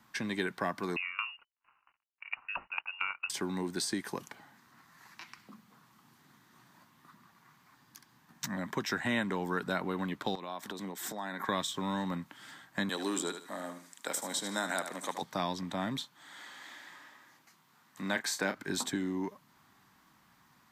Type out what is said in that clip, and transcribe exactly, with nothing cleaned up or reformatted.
to get it properly to remove the C-clip. And put your hand over it, that way when you pull it off it doesn't go flying across the room and, and you lose it. Uh, definitely seen that happen a couple thousand times. Next step is to